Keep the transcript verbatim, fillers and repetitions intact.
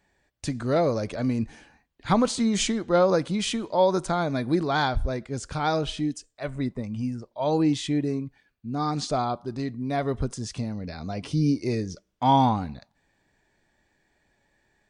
to grow. Like, I mean, how much do you shoot, bro? Like, you shoot all the time. Like, we laugh, like, because Kyle shoots everything. He's always shooting nonstop. The dude never puts his camera down. Like, he is on.